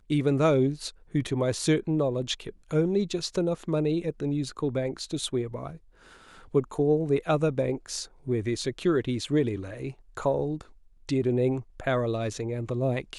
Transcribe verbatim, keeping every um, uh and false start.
even those who to my certain knowledge kept only just enough money at the musical banks to swear by, would call the other banks, where their securities really lay, cold, deadening, paralysing, and the like.